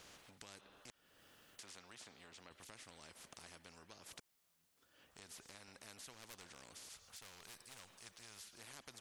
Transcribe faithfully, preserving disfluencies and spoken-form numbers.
But as in recent years in my professional life, I have been rebuffed. It's and, and so have other journalists. So it, you know, it is it happens